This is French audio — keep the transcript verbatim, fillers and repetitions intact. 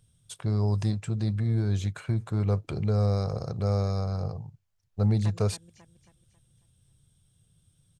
Parce que au dé- tout début, euh, j'ai cru que la, la, la, la méditation,